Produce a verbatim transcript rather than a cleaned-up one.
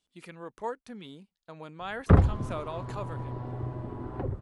You can report to me, and when Myers comes out, I'll cover him.